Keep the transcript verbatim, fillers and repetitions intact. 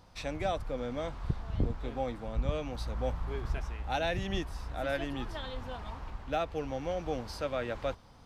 Chien de garde quand même, hein. Ouais. Donc euh, bon, ils voient un homme, on sait, bon, oui, ça c'est... à la limite, à la limite. Vers les hommes, hein. Là pour le moment, bon, ça va, il n'y a pas